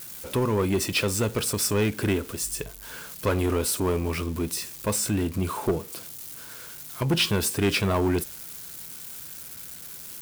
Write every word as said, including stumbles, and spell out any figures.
которого я сейчас заперся в своей крепости, планируя свой, может быть, последний ход. Обычная встреча на улице.